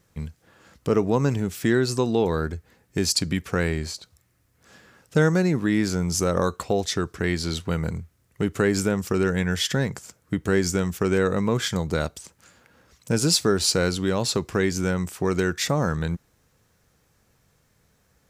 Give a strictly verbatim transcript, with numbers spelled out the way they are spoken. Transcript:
but a woman who fears the Lord is to be praised. There are many reasons that our culture praises women. We praise them for their inner strength. We praise them for their emotional depth. As this verse says, we also praise them for their charm and